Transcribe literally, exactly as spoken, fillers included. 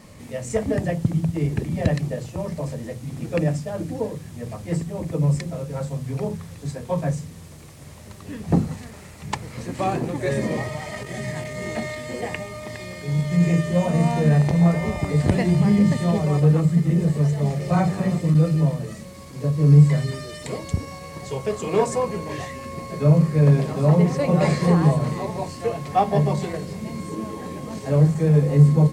Il y a certaines activités liées à l'habitation, je pense à des activités commerciales, où il n'y a pas question de commencer par l'opération de bureau, ce serait trop facile. C'est pas une question. Une question, est-ce que la est-ce que les diminutions de la densité ne se sont pas faites sur le logement? Vous affirmez ça? Non, ils sont faites sur l'ensemble du projet. Donc, euh, donc proportionnellement. Pas proportionnellement. Alors, est-ce qu'on